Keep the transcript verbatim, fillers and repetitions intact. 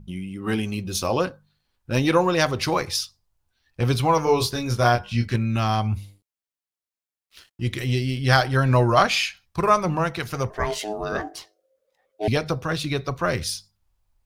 you, you really need to sell it, then you don't really have a choice. If it's one of those things that you can, um, you can, you, you ha- you're in no rush, put it on the market for the price you want. You get the price, you get the price.